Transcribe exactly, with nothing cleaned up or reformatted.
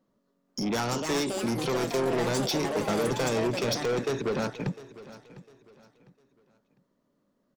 Iragazi litro bete ur erantsi eta bertan eduki astebetez beratzen.